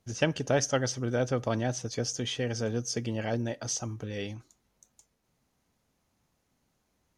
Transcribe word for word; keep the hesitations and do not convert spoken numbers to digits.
Затем Китай строго соблюдает и выполняет соответствующие резолюции Генеральной Ассамблеи.